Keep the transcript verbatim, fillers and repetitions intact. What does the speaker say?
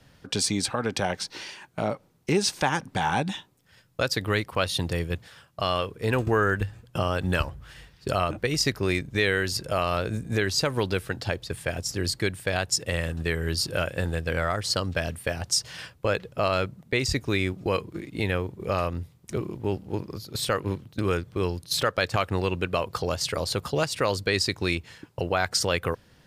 disease, heart attacks. Uh, is fat bad? That's a great question, David. Uh, in a word, uh, no. Uh, basically, there's uh, there's several different types of fats. There's good fats, and there's uh, and then there are some bad fats. But uh, basically, what you know. Um, We'll, we'll start. We'll, we'll start by talking a little bit about cholesterol. So cholesterol is basically a wax-like